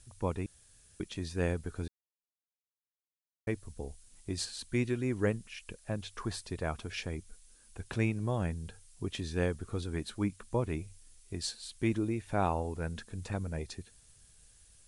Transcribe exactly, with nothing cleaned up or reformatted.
body, which is there because it's capable, is speedily wrenched and twisted out of shape. The clean mind, which is there because of its weak body, is speedily fouled and contaminated.